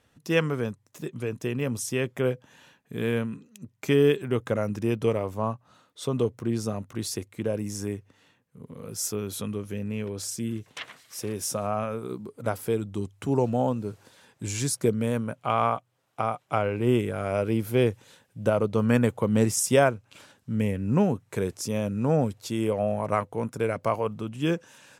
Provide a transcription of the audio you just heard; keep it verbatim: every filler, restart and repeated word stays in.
thème vingt et unième siècle euh, que le calendrier doravant sont de plus en plus sécularisés, euh, sont devenus aussi, c'est ça, l'affaire de tout le monde, jusqu'à même à, à aller, à arriver dans le domaine commercial. Mais nous, chrétiens, nous qui avons rencontré la parole de Dieu,